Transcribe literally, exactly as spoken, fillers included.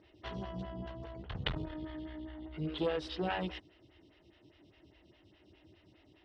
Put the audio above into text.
And just like